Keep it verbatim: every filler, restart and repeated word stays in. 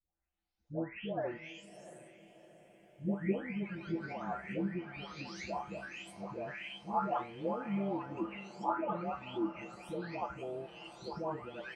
Okay. Maybe this is getting wild. Maybe this is a sweet spot. Okay? I got one more loop. I got enough loop to sustain my pull for probably the next